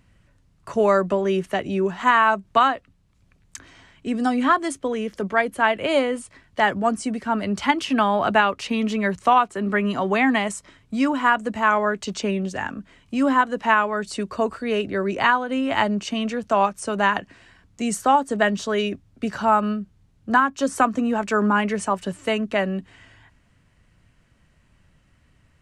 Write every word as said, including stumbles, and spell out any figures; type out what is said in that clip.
core belief that you have. But even though you have this belief, the bright side is that once you become intentional about changing your thoughts and bringing awareness, you have the power to change them. You have the power to co-create your reality and change your thoughts so that these thoughts eventually become not just something you have to remind yourself to think and